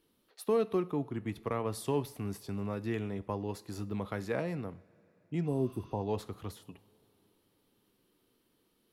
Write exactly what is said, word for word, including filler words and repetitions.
Стоит только укрепить право собственности на надельные полоски за домохозяином, и на этих полосках растут